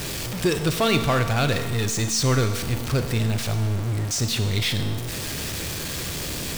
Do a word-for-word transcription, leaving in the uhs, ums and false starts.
The the funny part about it is it sort of, it put the N F L in a weird situation.